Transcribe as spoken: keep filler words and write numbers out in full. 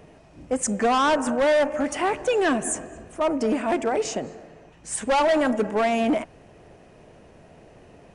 It's God's way of protecting us from dehydration. Swelling of the brain